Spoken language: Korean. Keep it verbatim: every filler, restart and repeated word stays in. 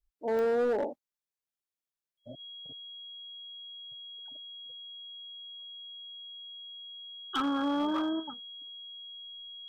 오, 아,